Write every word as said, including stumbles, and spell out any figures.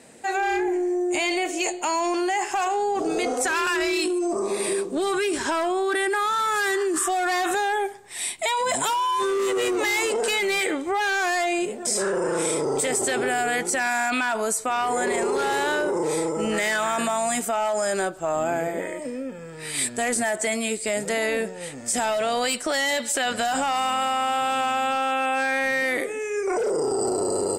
And if you only hold me tight, we'll be holding on forever, and we'll only be making it right. Just another time I was falling in love, now I'm only falling apart. There's nothing you can do, total eclipse of the heart.